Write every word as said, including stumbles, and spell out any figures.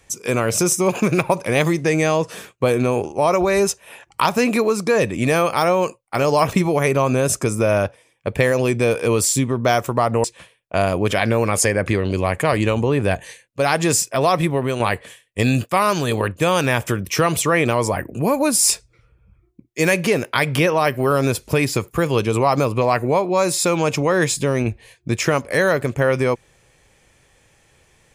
in our system and, all, and everything else. But in a lot of ways, I think it was good. You know, I don't, I know a lot of people hate on this because the, apparently the, it was super bad for minorities, uh, which I know when I say that, people are gonna be like, oh, you don't believe that. But I just, a lot of people are being like, and finally we're done after Trump's reign. I was like, what was, and again, I get like we're in this place of privilege as well, but like what was so much worse during the Trump era compared to the